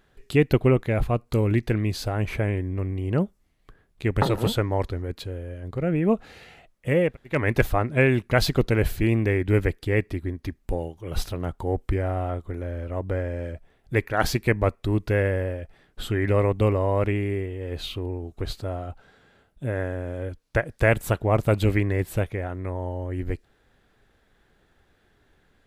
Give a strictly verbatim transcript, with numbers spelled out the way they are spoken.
Chietto quello che ha fatto Little Miss Sunshine, il nonnino, che io pensavo uh-huh. fosse morto, invece è ancora vivo. E praticamente fan, è il classico telefilm dei due vecchietti, quindi tipo La strana coppia, quelle robe, le classiche battute sui loro dolori e su questa eh, te- terza, quarta giovinezza che hanno i vecchi.